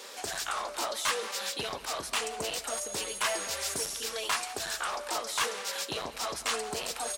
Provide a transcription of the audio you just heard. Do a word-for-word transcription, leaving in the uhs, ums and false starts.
I don't post you, you don't post me, we ain't supposed to be together. Sneaky link, I don't post you, you don't post me, we ain't supposed